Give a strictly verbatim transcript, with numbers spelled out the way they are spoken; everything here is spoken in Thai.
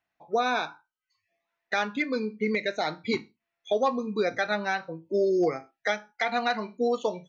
ว่าการที่มึงพิมพ์เอกสารผิดเพราะว่ามึงเบื่อการทำงานของกูล่ะการการทำงานของกูส่ง